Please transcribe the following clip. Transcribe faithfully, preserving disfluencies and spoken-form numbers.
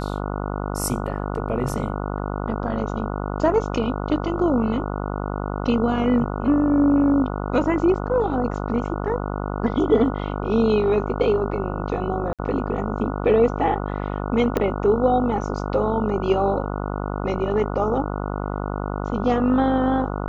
cita, ¿te parece? Me parece. ¿Sabes qué? Yo tengo una que igual, mmm, o sea, sí es como explícita. Y ves que te digo que yo no veo películas así, pero esta me entretuvo, me asustó, me dio, me dio de todo. Se llama